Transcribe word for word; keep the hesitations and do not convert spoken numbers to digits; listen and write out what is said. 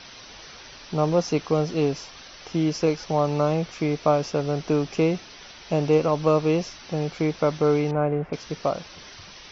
Number sequence is T six one nine three five seven two K and date of birth is twenty-three February nineteen sixty-five.